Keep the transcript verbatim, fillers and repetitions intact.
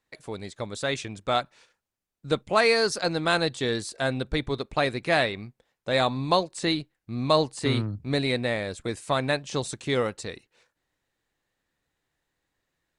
for in these conversations, but the players and the managers and the people that play the game, they are multi, multi mm. millionaires with financial security.